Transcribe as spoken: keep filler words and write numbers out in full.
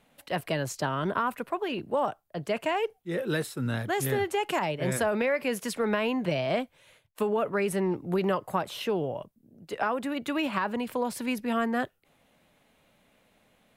Afghanistan after probably, what, a decade? Yeah, less than that. Less yeah. than a decade. And yeah. so America has just remained there. For what reason, we're not quite sure. Do, oh, do we do we have any philosophies behind that?